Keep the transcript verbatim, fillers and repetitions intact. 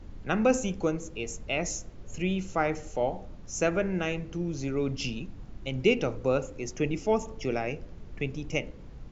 Number sequence is S three five four seven nine two zero G and date of birth is twenty-fourth July twenty ten.